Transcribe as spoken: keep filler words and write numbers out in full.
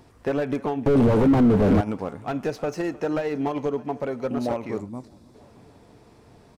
त्यसलाई डिकम्पोज भएको मान्नु पर्यो मान्नु पर्यो अनि त्यसपछि त्यसलाई मलको रूपमा प्रयोग गर्न सकियो।